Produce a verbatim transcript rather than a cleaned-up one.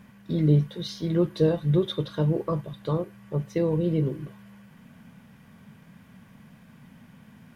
Il est aussi l'auteur d'autres travaux importants en théorie des nombres.